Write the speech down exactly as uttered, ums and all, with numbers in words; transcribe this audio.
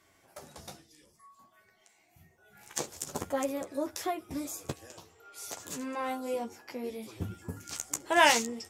Guys, it looks like this Miley upgraded. Hold on.